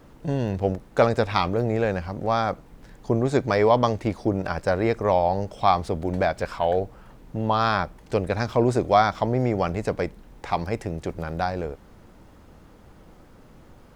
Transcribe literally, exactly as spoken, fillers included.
อืมผมกำลังจะถามเรื่องนี้เลยนะครับว่าคุณรู้สึกไหมว่าบางทีคุณอาจจะเรียกร้องความสมบูรณ์แบบจากเขามากจนกระทั่งเขารู้สึกว่าเขาไม่มีวันที่จะไปทำให้ถึงจุดนั้นได้เลย